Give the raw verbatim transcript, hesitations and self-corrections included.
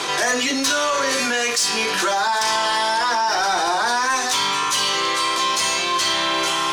and you know it makes me cry.